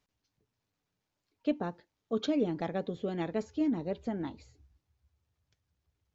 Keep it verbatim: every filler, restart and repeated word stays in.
Kepak otsailean kargatu zuen argazkian agertzen naiz.